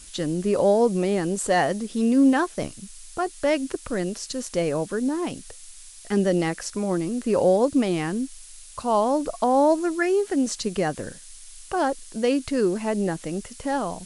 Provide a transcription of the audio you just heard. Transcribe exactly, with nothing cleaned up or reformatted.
The old man said he knew nothing, but begged the prince to stay overnight. And the next morning the old man called all the ravens together, but they too had nothing to tell.